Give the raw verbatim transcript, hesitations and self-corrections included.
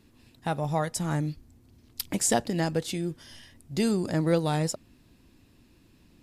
have a hard time accepting that, but you do and realize